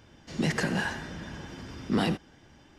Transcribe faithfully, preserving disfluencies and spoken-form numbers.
Miquella, my